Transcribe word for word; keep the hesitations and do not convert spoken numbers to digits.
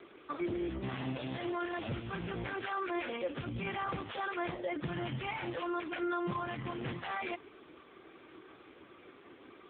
Tengo la culpa que te llame, que tú quieras buscarme, recuerda que yo no te enamoré con detalle.